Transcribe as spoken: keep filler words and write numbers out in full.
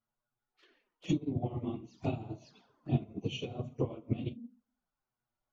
Two more months passed, and the sheriff brought many